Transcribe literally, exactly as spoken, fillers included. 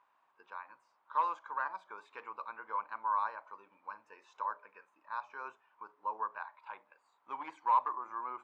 the Giants. Carlos Carrasco is scheduled to undergo an M R I after leaving Wednesday's start against the Astros with lower back tightness. Luis Robert was removed